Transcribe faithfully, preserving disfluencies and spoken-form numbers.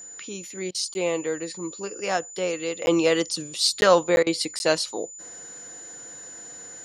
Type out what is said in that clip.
P three standard is completely outdated, and yet it's still very successful.